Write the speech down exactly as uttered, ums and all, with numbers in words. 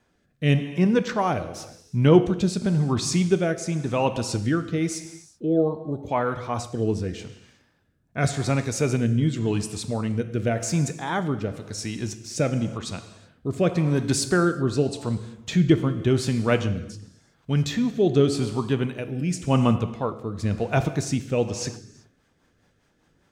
And in the trials, no participant who received the vaccine developed a severe case or required hospitalization. AstraZeneca says in a news release this morning that the vaccine's average efficacy is seventy percent, reflecting the disparate results from two different dosing regimens. When two full doses were given at least one month apart, for example, efficacy fell to six.